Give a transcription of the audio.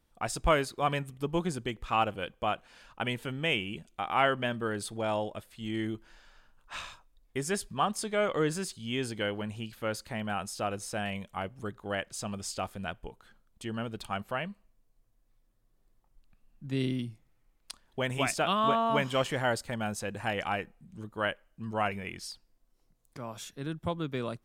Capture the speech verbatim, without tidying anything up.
I suppose, I mean, the book is a big part of it, but I mean, for me, I remember as well a few, is this months ago or is this years ago when he first came out and started saying, I regret some of the stuff in that book? Do you remember the time frame? The... When he sta- uh... when, when Joshua Harris came out and said, hey, I regret writing these. Gosh, it'd probably be like